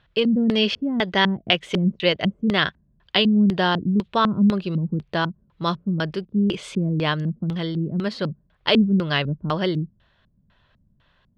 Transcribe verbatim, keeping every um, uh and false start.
ꯏꯟꯗꯣꯅꯦꯁꯤꯌꯥꯗ exchange rate ꯑꯁꯤꯅ ꯑꯩꯉꯣꯟꯗ ꯂꯨꯄꯥ ꯑꯃꯒꯤ ꯃꯍꯨꯠꯇ ꯃꯐꯝ ꯑꯗꯨꯒꯤ ꯁꯦꯜ ꯌꯥꯝꯅ ꯐꯪꯍꯜꯂꯤ ꯑꯃꯁꯨꯡ ꯑꯩꯕꯨ ꯅꯨꯡꯉꯥꯏꯕ ꯐꯥꯎꯍꯜꯂꯤ꯫